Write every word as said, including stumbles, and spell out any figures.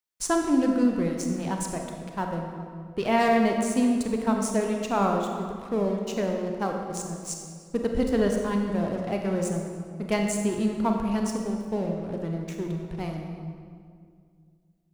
Something lugubrious in the aspect of the cabin. The air in it seemed to become slowly charged with the cruel chill of helplessness, with the pitiless anger of egoism against the incomprehensible form of an intruding pain.